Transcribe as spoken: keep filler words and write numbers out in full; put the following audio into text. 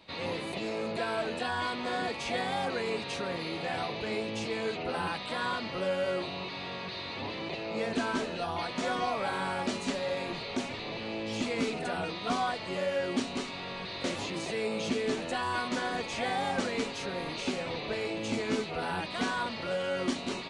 If you go down the cherry tree, they'll beat you black and blue. You don't like your auntie, she don't like you. If she sees you down the cherry tree, she'll beat you black and blue.